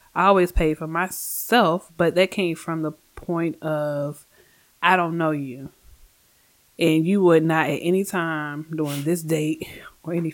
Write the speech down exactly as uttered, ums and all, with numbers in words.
I always paid for myself, but that came from the point of, I don't know you. And you would not at any time during this date or any